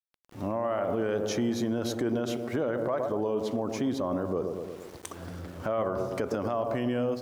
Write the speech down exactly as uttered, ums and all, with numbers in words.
All right, look at that cheesiness, goodness. Yeah, I probably could have loaded some more cheese on there, but however, got them jalapenos.